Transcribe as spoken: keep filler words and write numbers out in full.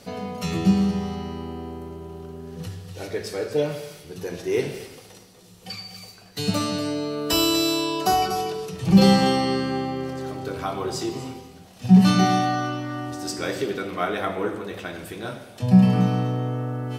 Dann geht's weiter mit dem D. Jetzt kommt ein H-Moll sieben. Das ist das gleiche wie der normale H-Moll ohne kleinen Finger.